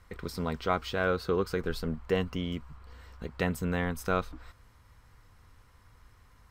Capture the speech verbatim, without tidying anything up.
with some like drop shadows, so it looks like there's some denty, like dents in there and stuff.